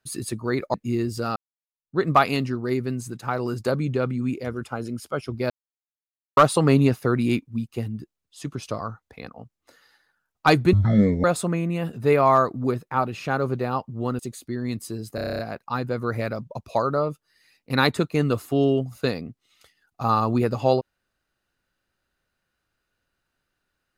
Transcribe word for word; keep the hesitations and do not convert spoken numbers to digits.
It's a great art. It is uh, written by Andrew Ravens. The title is W W E Advertising Special Guest WrestleMania thirty-eight Weekend Superstar Panel. I've been to WrestleMania. They are, without a shadow of a doubt, one of the experiences that I've ever had a, a part of. And I took in the full thing. Uh, we had the Hall of